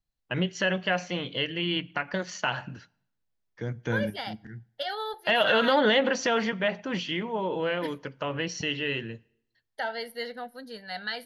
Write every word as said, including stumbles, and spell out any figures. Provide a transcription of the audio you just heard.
Mas me disseram que assim, ele tá cansado. Cantando, Pois é, entendeu? eu ouvi É, eu falar, não lembro se é o Gilberto Gil ou, ou é outro, talvez seja ele. talvez esteja confundindo, né? Mas